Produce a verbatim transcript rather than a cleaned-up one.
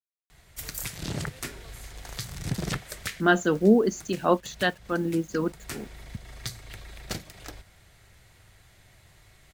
Maseru ist die Hauptstadt von Lesotho.